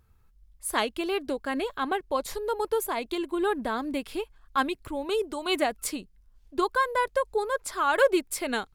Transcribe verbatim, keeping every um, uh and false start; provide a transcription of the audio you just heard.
সাইকেলের দোকানে আমার পছন্দমতো সাইকেলগুলোর দাম দেখে আমি ক্রমেই দমে যাচ্ছি। দোকানদার তো কোনও ছাড়ও দিচ্ছে না।